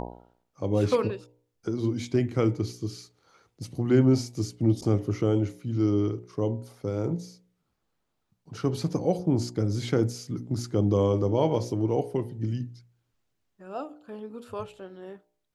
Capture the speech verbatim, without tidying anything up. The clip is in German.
Aber ich, Ich auch nicht. also ich denke halt, dass das, das Problem ist, das benutzen halt wahrscheinlich viele Trump-Fans. Und ich glaube, es hatte auch einen Ska- Sicherheitslückenskandal. Da war was, da wurde auch voll viel geleakt. Ja, kann ich mir gut vorstellen, ey.